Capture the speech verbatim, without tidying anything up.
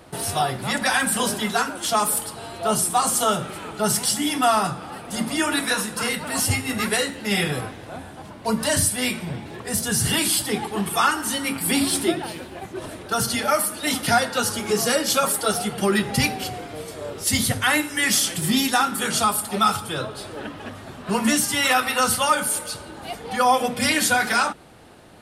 Wir beeinflussen die Landschaft, das Wasser, das Klima, die Biodiversität bis hin in die Weltmeere. Und deswegen ist es richtig und wahnsinnig wichtig, dass die Öffentlichkeit, dass die Gesellschaft, dass die Politik sich einmischt, wie Landwirtschaft gemacht wird. Nun wisst ihr ja, wie das läuft. Die europäische Agrar